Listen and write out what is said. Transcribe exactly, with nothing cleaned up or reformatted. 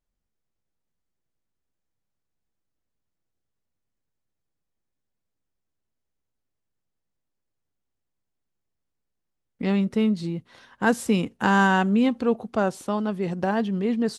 Eu entendi. Assim, a minha preocupação, na verdade, mesmo é